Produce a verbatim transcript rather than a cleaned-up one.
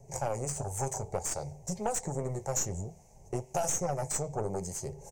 travailler sur votre personne. Dites-moi ce que vous n'aimez pas chez vous et passez à l'action pour le modifier.